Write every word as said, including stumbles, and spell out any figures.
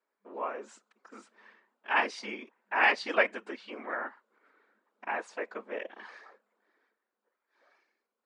was, because I actually, I actually liked the, the humor aspect of it.